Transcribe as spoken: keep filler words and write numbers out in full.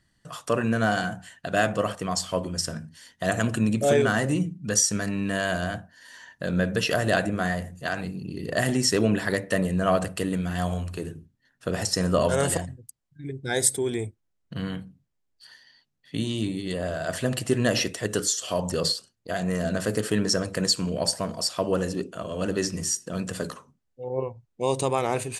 اختار ان انا ابقى قاعد براحتي مع اصحابي مثلا. يعني احنا ممكن نجيب فيلم ايوه. عادي، بس من ما يبقاش اهلي قاعدين معايا، يعني اهلي سايبهم لحاجات تانية ان انا اقعد اتكلم معاهم كده. فبحس ان ده انا افضل فاهم يعني. انت عايز تقول ايه. مم. في آه، افلام كتير ناقشت حته الصحاب دي اصلا. يعني انا فاكر فيلم زمان كان اسمه اصلا اصحاب ولا زب... ولا بيزنس، لو انت فاكره. اه اه طبعا عارف